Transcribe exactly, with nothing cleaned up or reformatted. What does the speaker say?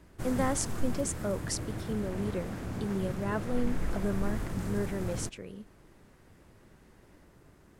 And thus Quintus Oakes became the leader in the unraveling of the Mark murder mystery.